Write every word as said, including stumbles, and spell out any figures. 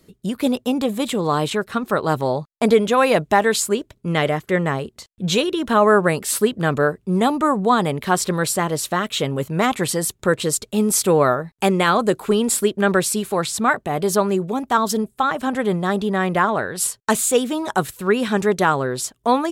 you can individualize your comfort level and enjoy a better sleep night after night. J D Power ranks Sleep Number number one in customer satisfaction with mattresses purchased in-store. And now the Queen Sleep Number C four Smart Bed is only one thousand five hundred ninety-nine dollars, a saving of three hundred dollars, only